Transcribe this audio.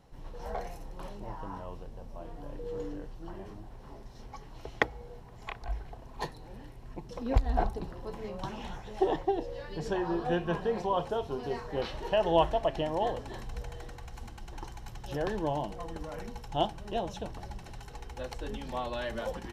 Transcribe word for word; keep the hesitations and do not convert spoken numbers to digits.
Let them know that the bite bag's right there at the camera. You're gonna have to put me one. You say the, the, the thing's locked up. The, the, the pedal locked up. I can't roll it. Jerry wrong. Are we ready? Huh? Yeah, let's go. That's the new model I have after.